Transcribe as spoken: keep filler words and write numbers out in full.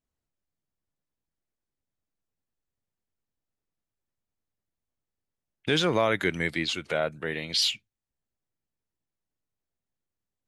There's a lot of good movies with bad ratings.